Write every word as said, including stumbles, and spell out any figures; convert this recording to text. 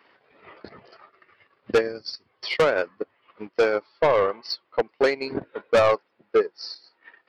There's a thread in their forums complaining about this.